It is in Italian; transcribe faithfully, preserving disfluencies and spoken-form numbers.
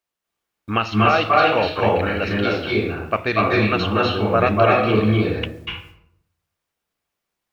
Ma Spike scopre che nella schiena Paperino nasconde un barattolo di miniere.